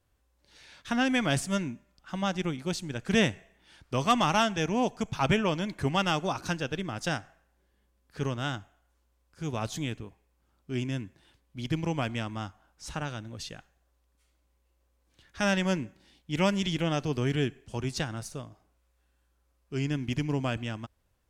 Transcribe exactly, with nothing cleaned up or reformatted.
하나님의 말씀은 한마디로 이것입니다. 그래, 너가 말하는 대로 그 바벨론은 교만하고 악한 자들이 맞아. 그러나 그 와중에도 의인은 믿음으로 말미암아 살아가는 것이야. 하나님은 이런 일이 일어나도 너희를 버리지 않았어. 의인은 믿음으로 말미암아